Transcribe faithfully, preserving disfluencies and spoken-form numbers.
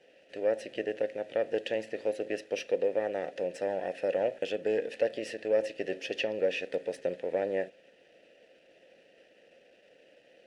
W sytuacji, kiedy tak naprawdę część z tych osób jest poszkodowana tą całą aferą, żeby w takiej sytuacji, kiedy przeciąga się to postępowanie,